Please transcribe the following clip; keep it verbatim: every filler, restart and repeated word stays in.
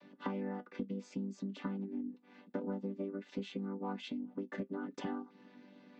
Higher up could be seen some Chinamen, but whether they were fishing or washing, we could not tell.